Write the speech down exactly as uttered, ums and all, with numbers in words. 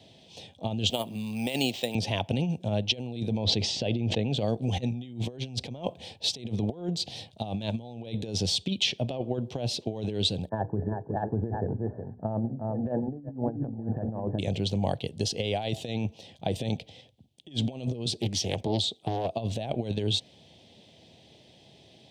Um, there's not many things happening. Uh, generally, the most exciting things are when new versions come out, State of the Words, uh, Matt Mullenweg does a speech about WordPress, or there's an acquisition. acquisition. Um, um, then when some new technology enters the market, this A I thing, I think, is one of those examples uh, of that, where there's